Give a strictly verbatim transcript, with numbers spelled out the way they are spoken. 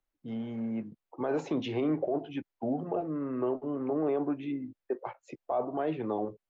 E, mas assim, de reencontro de turma, não, não lembro de ter participado mais não.